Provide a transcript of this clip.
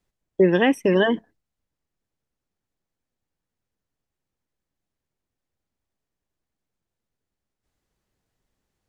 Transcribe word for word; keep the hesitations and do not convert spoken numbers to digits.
C'est vrai, c'est vrai.